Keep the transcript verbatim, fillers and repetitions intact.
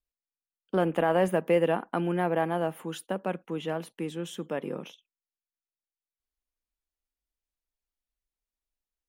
L'entrada és de pedra amb una barana de fusta per pujar als pisos superiors.